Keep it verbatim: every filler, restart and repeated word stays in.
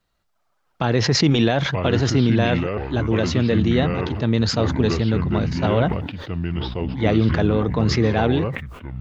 Parece similar, parece Parece similar similar, la parece duración del día. Aquí similar también está la oscureciendo duración como a del esta día. hora Aquí también está y hay un oscureciendo calor como a esta considerable. hora.